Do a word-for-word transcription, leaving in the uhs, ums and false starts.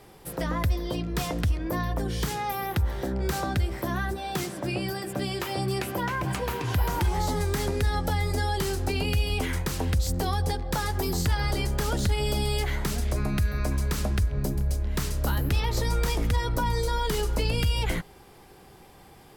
Ставили метки на душе, но дыхание сбилось, ближе не стать уже. Бешеным на больной любви, что-то подмешали в души. Помешанных на больной любви.